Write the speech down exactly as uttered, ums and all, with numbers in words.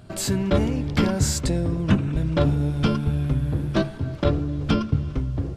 To make us still remember.